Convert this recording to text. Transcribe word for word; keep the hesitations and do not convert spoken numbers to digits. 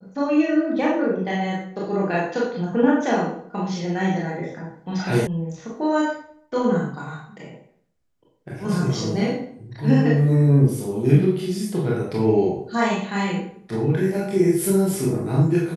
そういうギャグみたいなところがちょっとなくなっちゃうかもしれないじゃないですか。もしかして。はい。うん、そこはどうなのかなって。いやどうなんで確かにその、しょうね。僕の、そのウェブ記事とかだと、はい、はい。どれだけ閲覧数が何百